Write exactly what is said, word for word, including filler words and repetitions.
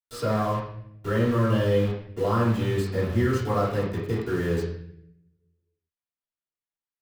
Sal, Grand Marnier, lime juice, and here's what I think the kicker is.